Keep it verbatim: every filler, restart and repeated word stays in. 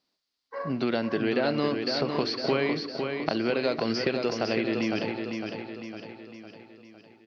Durante el verano, Soho Square alberga conciertos al aire libre.